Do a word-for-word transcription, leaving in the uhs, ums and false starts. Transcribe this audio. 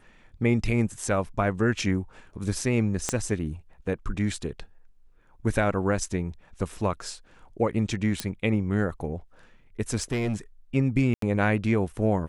maintains itself by virtue of the same necessity that produced it, without arresting the flux or introducing any miracle. It sustains in being an ideal form,